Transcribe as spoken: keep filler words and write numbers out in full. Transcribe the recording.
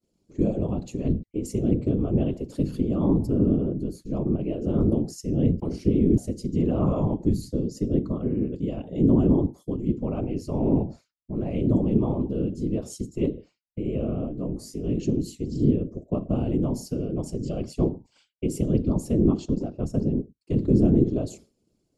plus à l'heure actuelle. Et c'est vrai que ma mère était très friande euh, de ce genre de magasin, donc c'est vrai que j'ai eu cette idée-là. En plus, euh, c'est vrai qu'il y a énormément de produits pour la maison, on a énormément de diversité. Et euh, donc c'est vrai que je me suis dit, euh, pourquoi pas aller dans, ce, dans cette direction. Et c'est vrai que l'enseigne marché aux affaires, ça faisait quelques années que je la suis.